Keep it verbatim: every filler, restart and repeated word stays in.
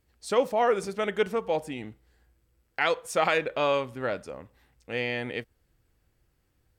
so far, this has been a good football team outside of the red zone. And if